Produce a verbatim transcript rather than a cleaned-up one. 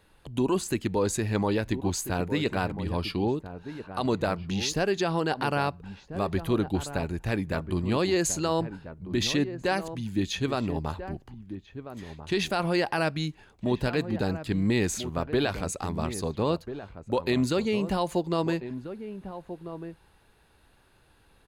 درسته که باعث حمایت گسترده غربی ها شد، اما در بیشتر جهان عرب و به طور گسترده تری در دنیای اسلام به شدت بی‌وجهه و نامحبوب بود. کشورهای عربی معتقد بودند که مصر و بلخص انور سادات با امضای این توافقنامه